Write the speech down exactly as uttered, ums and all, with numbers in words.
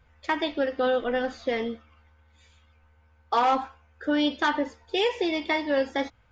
Categorical organization of query topics. Please see the category section.